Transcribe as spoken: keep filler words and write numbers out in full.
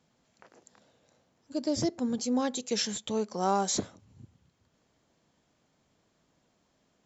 гдз по математике шестой класс